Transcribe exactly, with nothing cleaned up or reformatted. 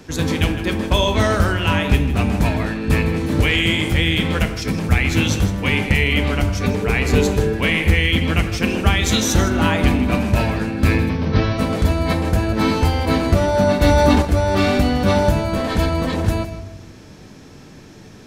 And you don't tip over early in the morning. Way hey, production rises. Way hey, production rises. Way hey, production rises early in the morning.